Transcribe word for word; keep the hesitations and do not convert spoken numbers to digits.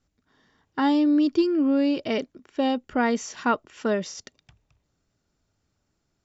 I am meeting Ruie at FairPrice Hub first